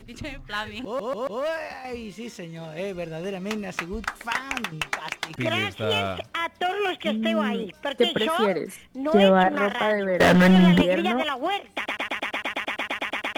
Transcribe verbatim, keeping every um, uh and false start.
Dice Flaming. Oh, oh, oh, ay, sí, senyor. Eh, verdaderament ha sigut fantàstic. Gràcies a tots los que esteu ahí. Perquè això no és una ràdio. De verano en invierno. De la huerta.